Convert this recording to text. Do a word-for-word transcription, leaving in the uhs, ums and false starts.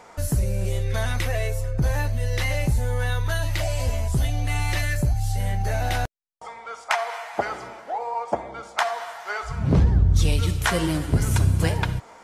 See in my face, wrap your legs around my head, swing that ass like Shanda. In this house, there's some wars in this house, there's some... Yeah, you dealing with some wet